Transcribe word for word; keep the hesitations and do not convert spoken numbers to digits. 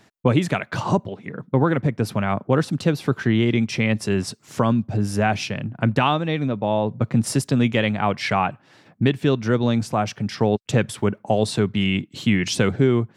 Well, he's got a couple here, but we're going to pick this one out. What are some tips for creating chances from possession? I'm dominating the ball, but consistently getting outshot. Midfield dribbling slash control tips would also be huge. So who